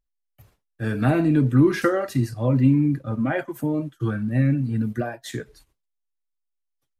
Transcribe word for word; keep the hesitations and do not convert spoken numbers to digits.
A man in a blue shirt is holding a microphone to a man in a black suit.